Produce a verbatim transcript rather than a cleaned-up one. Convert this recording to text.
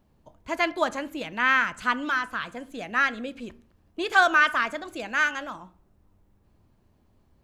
ถ้าฉันกลัวฉันเสียหน้าฉันมาสายฉันเสียหน้านี้ไม่ผิดนี่เธอมาสายฉันต้องเสียหน้างั้นหรอ